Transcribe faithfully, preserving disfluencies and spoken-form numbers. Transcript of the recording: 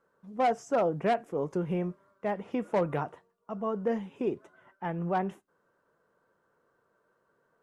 was so dreadful to him that he forgot about the heat and went